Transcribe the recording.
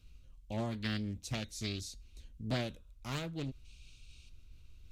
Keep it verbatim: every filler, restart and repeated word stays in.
Oregon, Texas, but I would